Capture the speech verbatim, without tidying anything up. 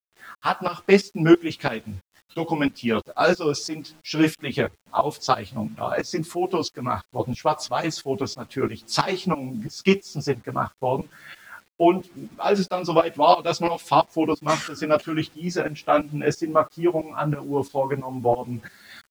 hat nach besten Möglichkeiten dokumentiert. Also es sind schriftliche Aufzeichnungen da, es sind Fotos gemacht worden, Schwarz-Weiß-Fotos natürlich, Zeichnungen, Skizzen sind gemacht worden. Und als es dann soweit war, dass man auch Farbfotos machte, sind natürlich diese entstanden. Es sind Markierungen an der Uhr vorgenommen worden.